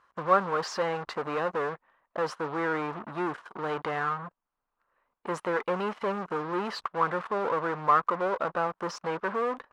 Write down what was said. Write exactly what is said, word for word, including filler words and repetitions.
One was saying to the other, as the weary youth lay down, "Is there anything the least wonderful or remarkable about this neighborhood?"